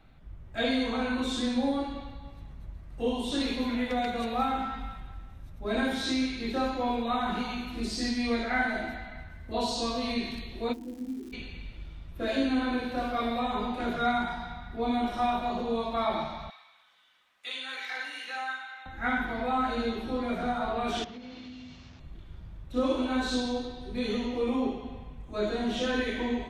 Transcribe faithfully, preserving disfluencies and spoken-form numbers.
أيها المسلمون، أوصيكم عباد الله ونفسي بتقوى الله في السر والعلن والصغير والكبير، فإن من اتقى الله كفاه ومن خافه وقاه. إن الحديث عن فضائل الخلفاء الراشدين تؤنس به القلوب وتنشرح